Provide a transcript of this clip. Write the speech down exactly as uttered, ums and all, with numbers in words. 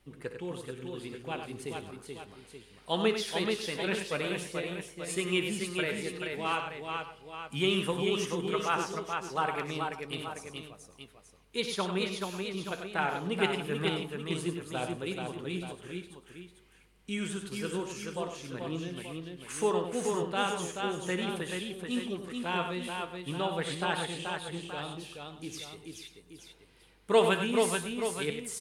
catorze, catorze, vinte e quatro, vinte e seis de março. Aumentos feitos sem transparência, sem aviso prévio adequado e em valores que ultrapassam largamente a inflação. Estes aumentos impactaram negativamente os empresários marítimos, motoristas e os utilizadores dos portos e marinas, que foram confrontados com tarifas incomportáveis e novas taxas de câmbio existentes. Prova disso é